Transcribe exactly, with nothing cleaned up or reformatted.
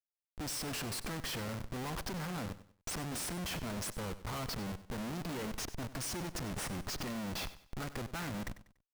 This social structure will often have some centralized third party that mediates and facilitates the exchange, like a bank,